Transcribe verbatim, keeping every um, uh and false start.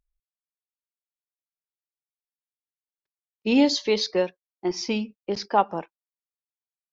Hy is fisker en sy is kapper.